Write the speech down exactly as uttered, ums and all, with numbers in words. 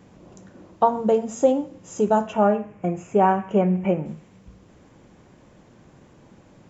Ong Beng Seng Siva Choy and Seah Kian Peng